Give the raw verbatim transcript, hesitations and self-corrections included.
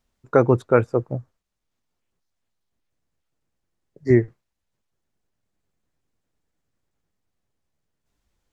का कुछ कर सकूं। जी।